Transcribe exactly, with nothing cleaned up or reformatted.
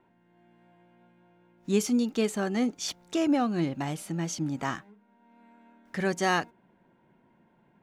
예수님께서는 십계명을 말씀하십니다. 그러자